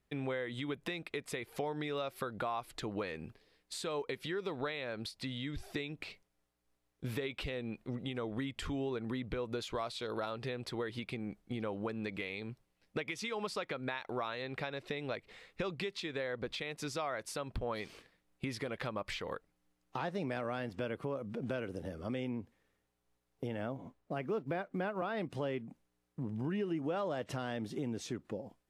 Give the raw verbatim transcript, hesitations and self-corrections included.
where you would think it's a formula for Goff to win. So if you're the Rams, do you think they can, you know, retool and rebuild this roster around him to where he can, you know, win the game? Like, is he almost like a Matt Ryan kind of thing? Like, he'll get you there, but chances are at some point he's going to come up short. I think Matt Ryan's better better than him. I mean, you know, like, look, Matt, Matt Ryan played really well at times in the Super Bowl.